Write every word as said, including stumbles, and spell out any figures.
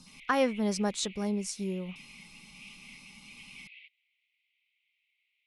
I have been as much to blame as you.